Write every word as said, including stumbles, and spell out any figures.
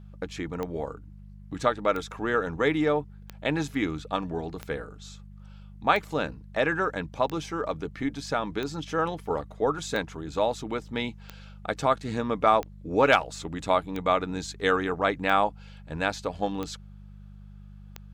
Achievement Award. We talked about his career in radio and his views on world affairs. Mike Flynn, editor and publisher of the Puget Sound Business Journal for a quarter century, is also with me. I talked to him about what else are we talking about in this area right now, and that's the homeless